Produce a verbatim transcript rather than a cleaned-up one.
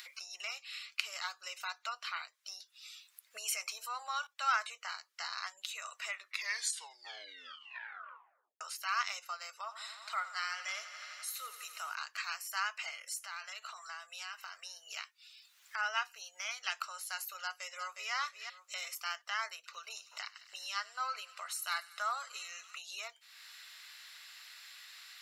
di le che avrei fatto tardi. Mi sentivo molto agitata anch'io perché sono e volevo tornare subito a casa per stare con la mia famiglia. Alla fine la cosa sulla ferrovia è stata ripulita. Mi hanno rimborsato il biglietto